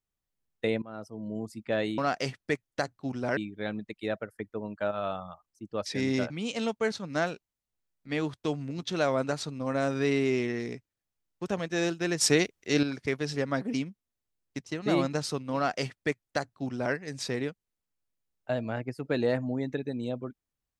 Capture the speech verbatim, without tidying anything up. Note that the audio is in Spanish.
temas o música y, Una espectacular. y realmente queda perfecto con cada situación. Sí, a mí en lo personal me gustó mucho la banda sonora de justamente del D L C. El jefe se llama Grimm, que tiene una Sí, banda sonora espectacular, en serio. además de que su pelea es muy entretenida por-